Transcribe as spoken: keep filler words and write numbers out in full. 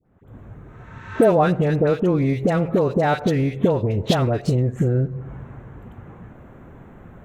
这完全得助于将作家置于作品上的心思。